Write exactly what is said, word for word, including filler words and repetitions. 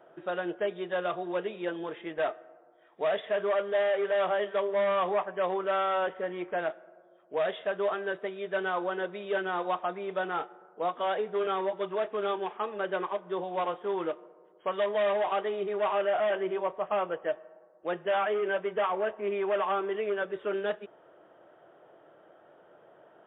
فلن تجد له وليا مرشدا، وأشهد أن لا إله إلا الله وحده لا شريك له، وأشهد أن سيدنا ونبينا وحبيبنا وقائدنا وقدوتنا محمدا عبده ورسوله صلى الله عليه وعلى آله وصحابته والداعين بدعوته والعاملين بسنته